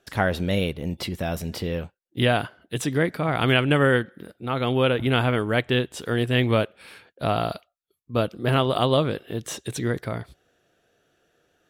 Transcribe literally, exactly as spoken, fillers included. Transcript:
cars made in two thousand two. Yeah, it's a great car. I mean, I've never, knock on wood, you know, I haven't wrecked it or anything, but uh, but man, I, I love it. It's it's a great car.